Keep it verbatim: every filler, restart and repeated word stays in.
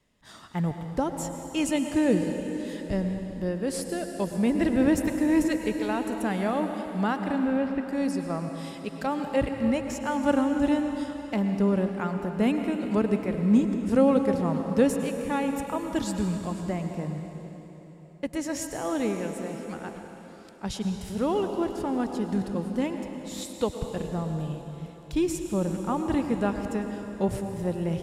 En ook dat is een keuze. Een bewuste of minder bewuste keuze, ik laat het aan jou, maak er een bewuste keuze van. Ik kan er niks aan veranderen en door er aan te denken word ik er niet vrolijker van. Dus ik ga iets anders doen of denken. Het is een stelregel, zeg maar. Als je niet vrolijk wordt van wat je doet of denkt, stop er dan mee. Kies voor een andere gedachte of verleg